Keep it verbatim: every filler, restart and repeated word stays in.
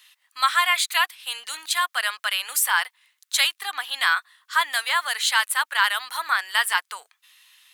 महाराष्ट्रात हिंदूंच्या परंपरेनुसार चैत्र महिना हा नव्या वर्षाचा प्रारंभ मानला जातो.